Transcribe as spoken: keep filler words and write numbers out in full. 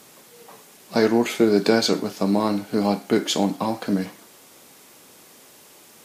I rode through the desert with a man who had books on alchemy.